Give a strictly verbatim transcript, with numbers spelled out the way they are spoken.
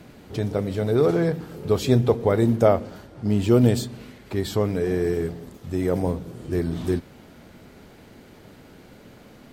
ochenta millones de dólares, doscientos cuarenta millones que son, eh, digamos, del... del